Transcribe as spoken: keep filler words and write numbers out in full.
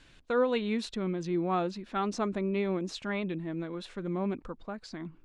Thoroughly used to him as he was, he found something new and strained in him that was for the moment perplexing.